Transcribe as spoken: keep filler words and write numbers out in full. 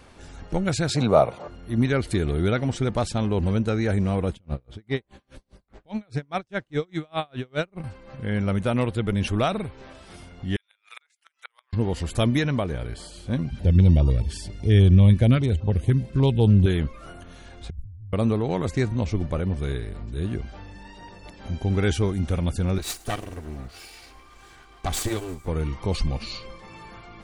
Póngase a silbar y mire al cielo y verá cómo se le pasan los noventa días y no habrá hecho nada. Así que póngase en marcha, que hoy va a llover en la mitad norte peninsular y en el resto intervalos nubosos. También en Baleares, ¿eh? También en Baleares. Eh, no en Canarias, por ejemplo, donde, esperando luego a las diez, nos ocuparemos de, de ello. Un congreso internacional Starbus, pasión por el cosmos.